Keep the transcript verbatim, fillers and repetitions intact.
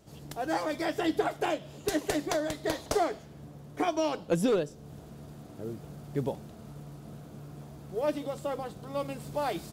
And now we're going to say, Dustin, this is where it gets good. Come on. Let's do this. Good ball. Why has he got so much blooming space?